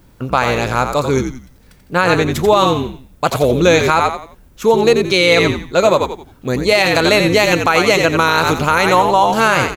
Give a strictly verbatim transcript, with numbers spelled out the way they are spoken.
มันไปนะครับก็คือน่าจะเป็นช่วงปฐมเลยครับช่วงเล่นเกมแล้วก็แบบเหมือนแย่งกันเล่นแย่งกันไปแย่งกันมาสุดท้ายน้องร้องไห้